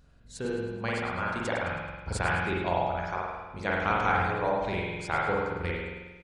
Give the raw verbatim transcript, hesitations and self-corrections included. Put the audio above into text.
ซึ่งไม่สามารถที่จะอ่านภาษาอังกฤษออกนะครับมีการท้าทายให้ร้องเพลงสากลกับเพลง